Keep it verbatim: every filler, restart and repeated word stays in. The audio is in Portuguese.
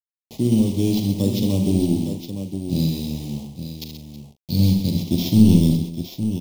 Uma vez um pai chamado, pai chamado, hum, hum, hum, esqueci, esqueci.